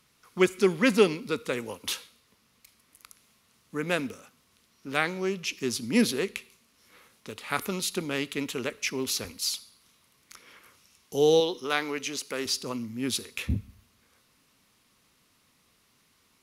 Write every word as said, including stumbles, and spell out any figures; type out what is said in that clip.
with the rhythm that they want. Remember, language is music that happens to make intellectual sense. All language is based on music.